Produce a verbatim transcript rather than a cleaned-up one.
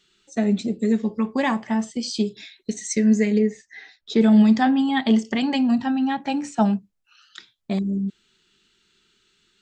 Interessante, depois eu vou procurar para assistir. Esses filmes, eles tiram muito a minha, eles prendem muito a minha atenção.